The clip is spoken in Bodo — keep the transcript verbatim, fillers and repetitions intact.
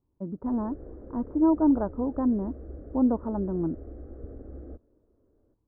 बिथाङा आथिङाव गानग्राखौ गाननो बन्द' खालामदोंमोन।